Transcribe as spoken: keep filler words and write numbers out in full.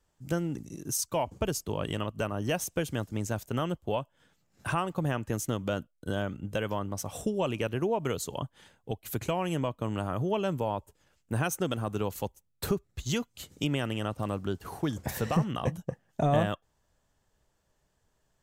den skapades då genom att denna Jesper, som jag inte minns efternamnet på, han kom hem till en snubbe eh, där det var en massa hål i garderober och så. Och förklaringen bakom den här hålen var att den här snubben hade då fått tuppjuck i meningen att han hade blivit skitförbannad. Ja. Eh,